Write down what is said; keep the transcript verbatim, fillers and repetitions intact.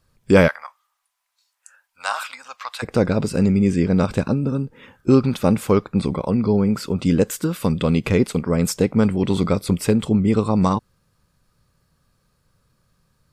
Ja, ja, genau. Nach Lethal Protector gab es eine Miniserie nach der anderen, irgendwann folgten sogar Ongoings und die letzte von Donny Cates und Ryan Stegman wurde sogar zum Zentrum mehrerer Marvel